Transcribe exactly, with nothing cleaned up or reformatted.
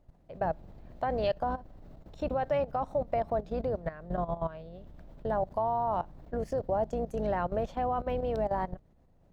แบบตอนนี้ก็คิดว่าตัวเองก็คงเป็นคนที่ดื่มน้ำน้อยแล้วก็รู้สึกว่าจริงๆแล้วไม่ใช่ว่าไม่มีเวลา